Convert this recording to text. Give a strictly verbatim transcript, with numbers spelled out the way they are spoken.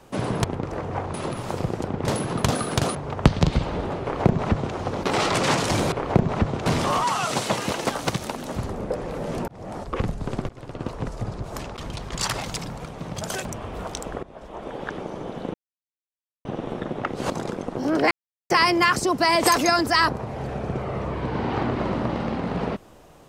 Ein Nachschubehälter für uns ab!